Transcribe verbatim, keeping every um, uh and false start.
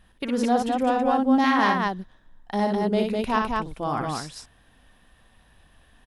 It was enough to drive one mad and make a capital farce.